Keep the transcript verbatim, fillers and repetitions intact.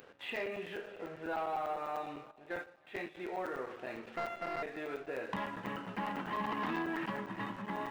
change the, um, just change the order of things. What I do is this.